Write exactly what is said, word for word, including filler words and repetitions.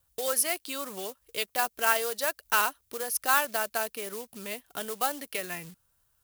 ओजे क्यूर्वो एकटा प्रायोजक आ पुरस्कारदाता के रूपमे अनुबन्ध कयलनि।